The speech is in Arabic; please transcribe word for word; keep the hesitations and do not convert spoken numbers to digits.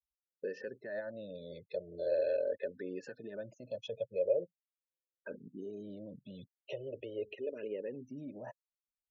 في شركة يعني كان كان بيسافر اليابان كتير، كان في شركة في اليابان. بي- بيتكلم بيتكلم على اليابان دي